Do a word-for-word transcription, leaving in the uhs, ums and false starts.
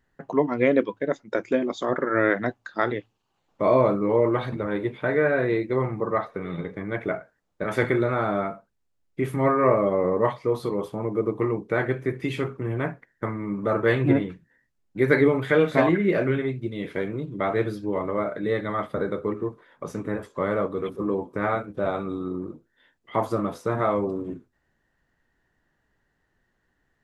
كلهم أجانب وكده، فأنت هتلاقي الأسعار هناك عالية. فاه اللي هو الواحد لما يجيب حاجة يجيبها من بره أحسن، لكن هناك لأ. أنا فاكر إن أنا في في مرة رحت الأقصر وأسوان والجو ده كله وبتاع، جبت التيشيرت من هناك كان بأربعين مم. جنيه. جيت أجيبه من خلال اه. الخليلي قالوا لي مية جنيه، فاهمني؟ بعدها بأسبوع اللي هو ليه يا جماعة الفرق ده كله؟ أصل أنت هنا في القاهرة والجو ده كله وبتاع، أنت عن المحافظة نفسها